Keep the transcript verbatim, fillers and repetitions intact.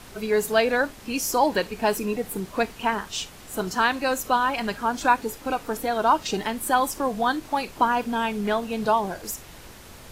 Years later, he sold it because he needed some quick cash. Some time goes by and the contract is put up for sale at auction and sells for one point five nine million dollars.